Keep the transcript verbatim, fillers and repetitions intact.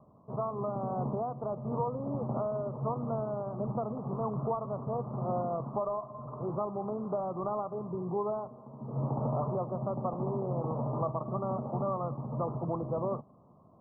Del Teatre Tívoli són, anem tardíssim, un quart de set, però és el moment de donar la benvinguda a el que ha estat per mi la persona, una de les, dels comunicadors